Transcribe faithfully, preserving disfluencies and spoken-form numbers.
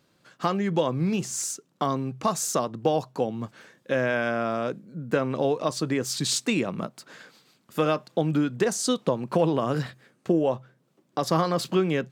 Han är ju bara missanpassad bakom eh, den, alltså det systemet. För att om du dessutom kollar på, alltså han har sprungit